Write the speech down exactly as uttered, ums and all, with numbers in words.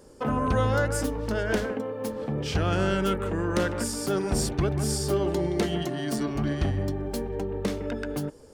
Rights of hair, China cracks and splits so easily.